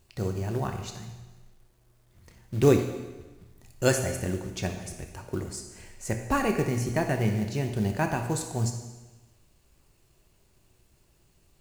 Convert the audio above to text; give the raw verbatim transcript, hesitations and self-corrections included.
Teoria lui Einstein. doi. Ăsta este lucrul cel mai spectaculos. Se pare că densitatea de energie întunecată a fost const...